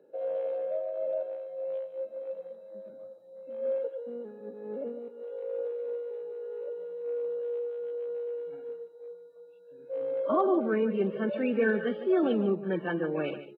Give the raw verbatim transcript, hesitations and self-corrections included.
All over Indian country, there is a healing movement underway.